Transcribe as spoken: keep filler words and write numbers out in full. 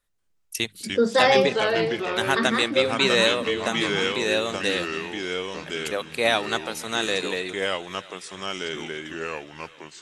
Sí, Sí, Tú también sabes, también vi, sabes, vi, ajá, ajá. también vi un ajá, también video, vi un también un video, video también vi donde un video donde creo que a una persona le, le creo dio que a una persona le, le dio